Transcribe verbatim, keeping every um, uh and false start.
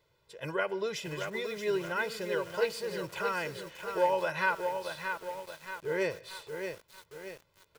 And revolution is really, really nice, and there are places and times where all that happens. There is. There is. There is.